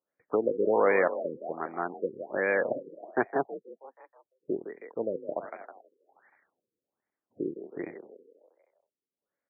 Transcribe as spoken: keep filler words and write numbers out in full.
Quello però è appunto, mannaggia, è... sì, quello è sì, sì.